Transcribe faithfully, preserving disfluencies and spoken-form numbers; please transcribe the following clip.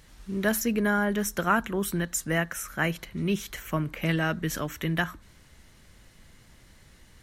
Das Signal des Drahtlosnetzwerks reicht nicht vom Keller bis auf den Dach